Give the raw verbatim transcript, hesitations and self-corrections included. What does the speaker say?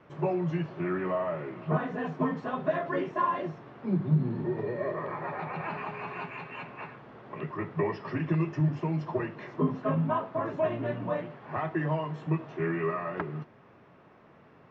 Bonesy serialized. Price has spooks of every size. When the crypt doors creak and the tombstones quake, spooks come up for swing and wake. Happy haunts materialize.